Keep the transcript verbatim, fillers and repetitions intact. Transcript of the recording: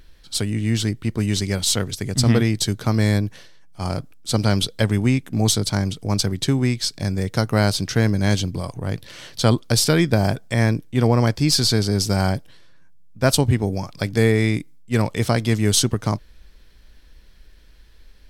So you usually, people usually get a service. They get somebody mm-hmm. to come in, uh, sometimes every week, most of the times once every two weeks, and they cut grass and trim and edge and blow, right? So I studied that, and, you know, one of my theses is, is that that's what people want. Like they, you know, if I give you a super comp